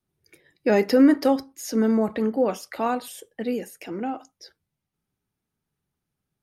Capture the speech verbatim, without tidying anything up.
Jag är tummetott som är Mårten Gåskarls reskamrat.